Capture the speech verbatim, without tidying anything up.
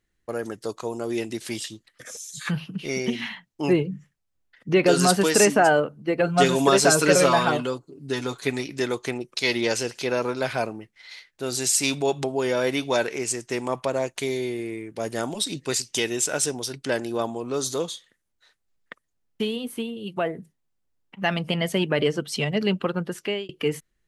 Por ahí me toca una bien difícil. Eh, mm, Sí, llegas entonces, más pues sí, estresado, llegas más llego más estresado que estresado de relajado. lo, de lo que, ne- de lo que ne- quería hacer, que era relajarme. Entonces sí, vo- vo- voy a averiguar ese tema para que vayamos y pues si quieres hacemos el plan y vamos los dos. Sí, sí, igual. También tienes ahí varias opciones. Lo importante es que dediques